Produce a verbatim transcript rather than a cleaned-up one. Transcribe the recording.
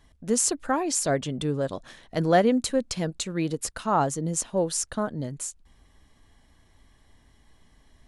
This surprised Sergeant Doolittle and led him to attempt to read its cause in his host's countenance.